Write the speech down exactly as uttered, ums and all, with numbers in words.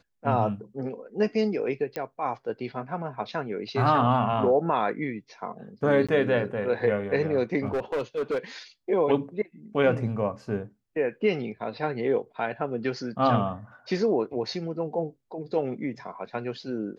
啊、呃嗯，那边有一个叫 Bath 的地方，他们好像有一些像罗马浴场。啊啊啊对对对对，对有有有。哎，你有听过？嗯、对对，因为我我, 我有听过，是。对，电影好像也有拍，他们就是讲，啊、其实我我心目中公公众浴场好像就是